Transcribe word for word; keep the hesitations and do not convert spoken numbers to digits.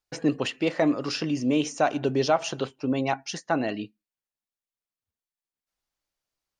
Bolesnym pośpiechem ruszyli z miejsca i dobieżawszy do strumienia, przystanęli.